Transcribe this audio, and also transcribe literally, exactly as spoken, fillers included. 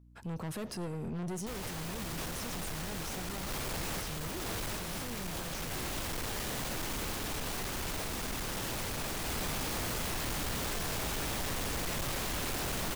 Donc en fait, euh, mon désir était vraiment de passer sincèrement de savoir si on est